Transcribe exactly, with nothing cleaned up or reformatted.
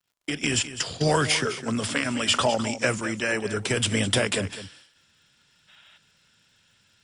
It is torture when the families call me every day with their kids being taken.